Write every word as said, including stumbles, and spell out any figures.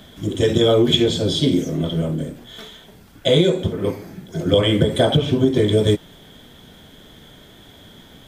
intendeva Lucia San Siro naturalmente, e io l'ho rimbeccato subito e gli ho detto